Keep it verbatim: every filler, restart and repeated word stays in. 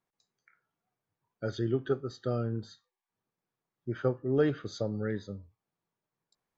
As he looked at the stones, he felt relief for some reason.